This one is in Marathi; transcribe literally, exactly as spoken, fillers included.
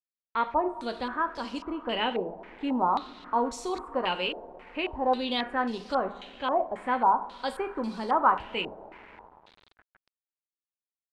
आपण स्वतः काहीतरी करावे किंवा आउटसोर्स करावे हे ठरविण्याचा निकष काय असावा असे तुम्हाला वाटते?